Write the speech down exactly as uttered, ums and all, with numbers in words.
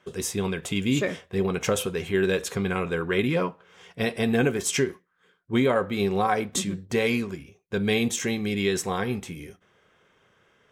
what they see on their T V. Sure. They want to trust what they hear that's coming out of their radio. And, and none of it's true. We are being lied to mm-hmm. daily. The mainstream media is lying to you.